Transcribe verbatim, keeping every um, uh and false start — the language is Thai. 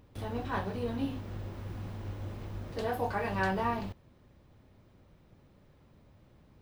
แต่ไม่ผ่านก็ดีแล้วนี่จะได้โฟกัสกับงานได้